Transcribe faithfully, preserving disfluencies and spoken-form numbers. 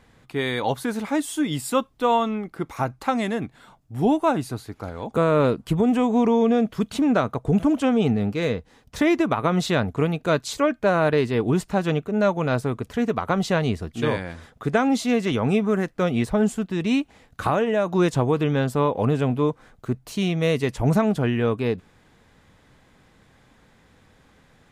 이렇게 업셋을 할 수 있었던 그 바탕에는 뭐가 있었을까요? 그러니까 기본적으로는 두 팀 다 그러니까 공통점이 있는 게 트레이드 마감 시한, 그러니까 칠월 달에 이제 올스타전이 끝나고 나서 그 트레이드 마감 시한이 있었죠. 네. 그 당시에 이제 영입을 했던 이 선수들이 가을 야구에 접어들면서 어느 정도 그 팀의 이제 정상 전력에